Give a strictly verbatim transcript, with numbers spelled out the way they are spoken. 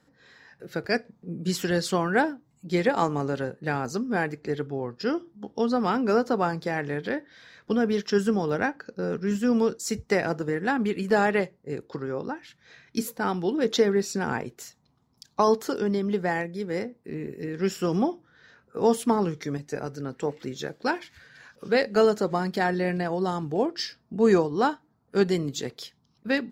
Fakat bir süre sonra geri almaları lazım verdikleri borcu. O zaman Galata bankerleri buna bir çözüm olarak Rüzûm-u Sitte adı verilen bir idare kuruyorlar. İstanbul ve çevresine ait. Altı önemli vergi ve rüsumu Osmanlı hükümeti adına toplayacaklar ve Galata bankerlerine olan borç bu yolla ödenecek. Ve